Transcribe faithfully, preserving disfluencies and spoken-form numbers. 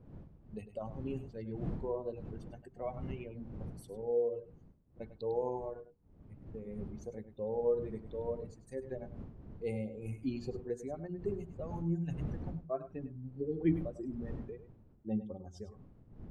de Estados Unidos. O sea, yo busco de las personas que trabajan ahí a un profesor, rector, este, vicerrector, directores, etcétera. Eh, y sorpresivamente en Estados Unidos la gente comparte muy fácilmente la información.